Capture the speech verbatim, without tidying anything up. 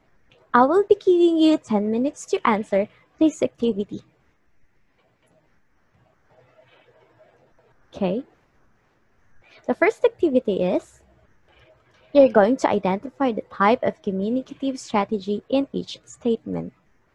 I will be giving you ten minutes to answer this activity. Okay. The first activity is, you're going to identify the type of communicative strategy in each statement.